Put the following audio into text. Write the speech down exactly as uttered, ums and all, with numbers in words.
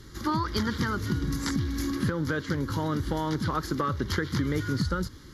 In the Philippines. Film veteran Colin Fong talks about the trick to making stunts.